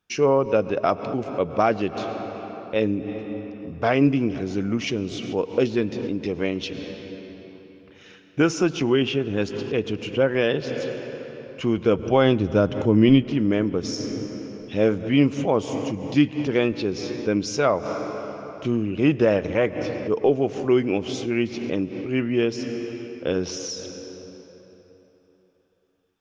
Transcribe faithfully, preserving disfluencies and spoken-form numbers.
ensure that they approve a budget and binding resolutions for urgent intervention. This situation has deteriorated to the point that community members have been forced to dig trenches themselves to redirect the overflowing of sewage and previous uh,